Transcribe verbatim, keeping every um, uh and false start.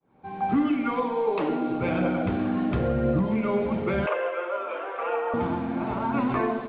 Who knows better? Who knows better?